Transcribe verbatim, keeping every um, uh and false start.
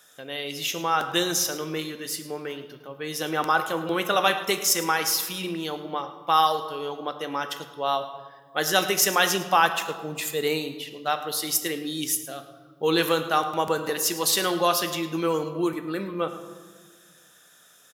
Né? Existe uma dança no meio desse momento. Talvez a minha marca, em algum momento, ela vai ter que ser mais firme em alguma pauta ou em alguma temática atual. Mas ela tem que ser mais empática com o diferente. Não dá para eu ser extremista ou levantar uma bandeira. Se você não gosta de, do meu hambúrguer, não lembro uma...